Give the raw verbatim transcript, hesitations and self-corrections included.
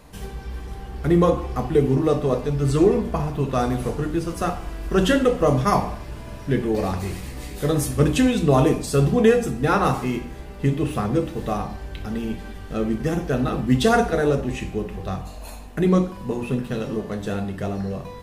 आणि मग आपल्या गुरुला तो अत्यंत जवळून पाहत होता आणि सॉक्रेटिसचा प्रचंड प्रभाव प्लेटोवर आहे, कारण व्हर्च्यू इज नॉलेज, सद्गुण हेच ज्ञान आहे हे तो सांगत होता आणि विद्यार्थ्यांना विचार करायला तो शिकवत होता. आणि मग बहुसंख्य लोकांच्या निकालामुळे